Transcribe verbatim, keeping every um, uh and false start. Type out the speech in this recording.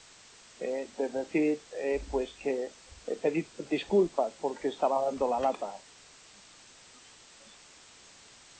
eh, de decir eh, pues que eh, pedir disculpas porque estaba dando la lata.